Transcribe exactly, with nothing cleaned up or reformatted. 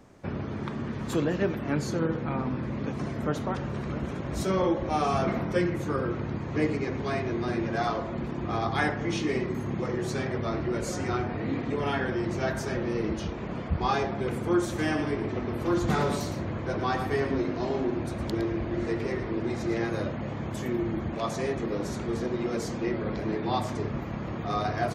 So let him answer um, the first part. So uh, thank you for making it plain and laying it out. Uh, I appreciate what you're saying about U S C. I'm, you and I are the exact same age. My the first family, the first house that my family owned when they came from Louisiana to Los Angeles was in the U S C neighborhood, and they lost it uh, as